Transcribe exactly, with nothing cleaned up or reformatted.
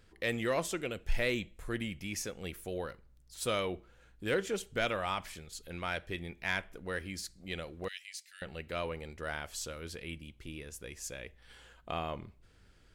And you're also going to pay pretty decently for him. So there's just better options, in my opinion, at where he's, you know, where he's currently going in drafts. So his A D P, as they say. Um,